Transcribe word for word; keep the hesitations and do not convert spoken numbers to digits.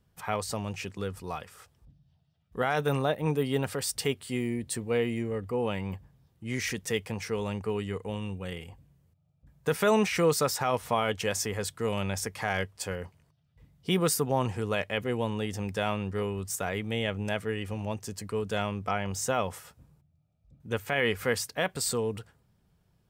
of how someone should live life. Rather than letting the universe take you to where you are going, you should take control and go your own way. The film shows us how far Jesse has grown as a character. He was the one who let everyone lead him down roads that he may have never even wanted to go down by himself. The very first episode